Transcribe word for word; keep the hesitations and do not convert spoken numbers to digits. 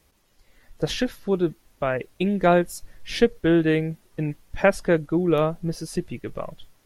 Das Schiff wurde bei Ingalls Shipbuilding in Pascagoula, Mississippi gebaut.